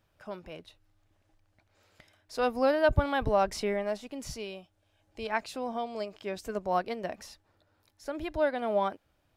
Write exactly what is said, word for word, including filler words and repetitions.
homepage. So I've loaded up one of my blogs here, and as you can see, the actual home link goes to the blog index. Some people are going to want